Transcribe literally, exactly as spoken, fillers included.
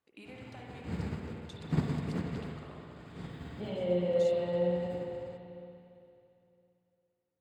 入れるタイミングとかでもちょっと変わってきたりとか、面白い。